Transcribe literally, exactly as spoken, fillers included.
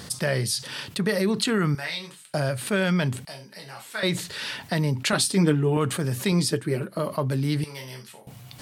days, to be able to remain uh, firm and, and in our faith and in trusting the Lord for the things that we are, are believing in Him for.